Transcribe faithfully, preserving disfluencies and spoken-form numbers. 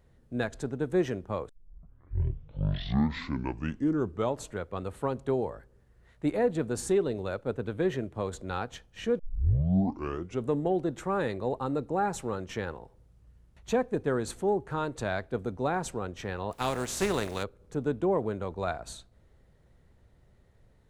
next to the division post. Position of the inner belt strip on the front door. The edge of the ceiling lip at the division post notch should be edge of the molded triangle on the glass run channel. Check that there is full contact of the glass run channel outer ceiling lip to the door window glass.